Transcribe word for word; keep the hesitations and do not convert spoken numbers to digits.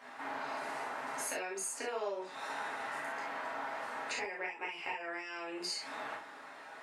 So I'm still trying to wrap my head around